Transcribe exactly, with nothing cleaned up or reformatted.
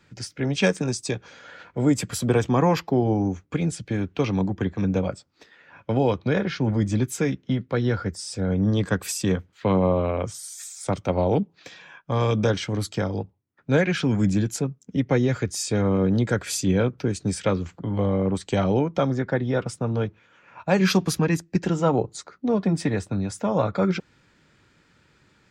достопримечательности, выйти пособирать морожку, в принципе, тоже могу порекомендовать. Вот, но я решил выделиться и поехать не как все в Сартовалу, дальше в Рускеалу. Но я решил выделиться и поехать не как все, то есть не сразу в Рускеалу, там, где карьер основной, а я решил посмотреть Петрозаводск. Ну вот интересно мне стало, а как же